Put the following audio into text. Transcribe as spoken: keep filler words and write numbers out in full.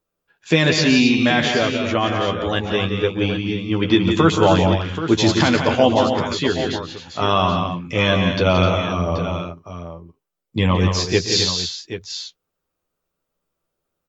fantasy mashup genre blending that we you know we did in the first volume, which is kind of the hallmark of the series. Um, and uh, uh, you know, it's it's it's.